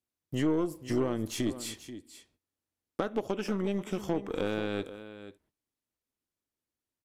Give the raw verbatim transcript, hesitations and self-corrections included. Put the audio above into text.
جوز جورانچیچ. بعد با خودشون میگن که خب